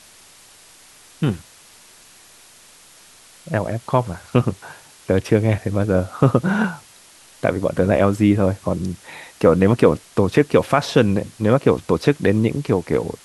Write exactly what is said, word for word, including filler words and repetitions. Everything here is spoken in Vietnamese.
Ừm, eo ép Corp à? Tớ chưa nghe thấy bao giờ. Tại vì bọn tớ là lờ giê thôi. Còn kiểu nếu mà kiểu tổ chức kiểu fashion ấy, nếu mà kiểu tổ chức đến những kiểu kiểu